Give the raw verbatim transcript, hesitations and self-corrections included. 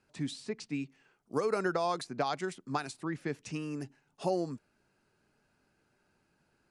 two sixty. Road underdogs, the Dodgers, minus three fifteen. Home